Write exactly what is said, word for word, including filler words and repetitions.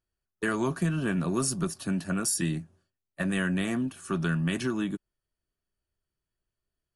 They are located in Elizabethton, Tennessee, and they are named for their Major League